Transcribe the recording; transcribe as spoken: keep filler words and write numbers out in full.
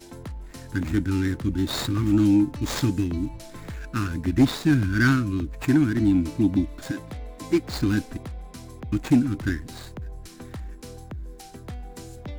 Takže byl jakoby slavnou osobou. A když se hrál v činoherním klubu před x lety Zločin a trest,